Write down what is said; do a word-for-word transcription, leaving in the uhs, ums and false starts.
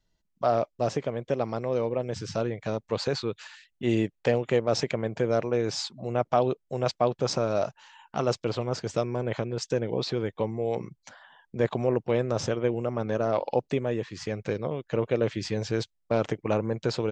ba- básicamente la mano de obra necesaria en cada proceso y tengo que básicamente darles una pau- unas pautas a, a las personas que están manejando este negocio de cómo, de cómo lo pueden hacer de una manera óptima y eficiente, ¿no? Creo que la eficiencia es particularmente sobre